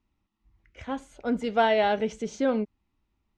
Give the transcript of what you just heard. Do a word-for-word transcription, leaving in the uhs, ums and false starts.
Krass. Und sie war ja richtig jung.